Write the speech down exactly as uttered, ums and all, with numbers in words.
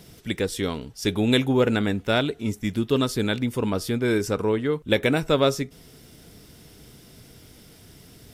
Explicación. Según el gubernamental Instituto Nacional de Información de Desarrollo, la canasta básica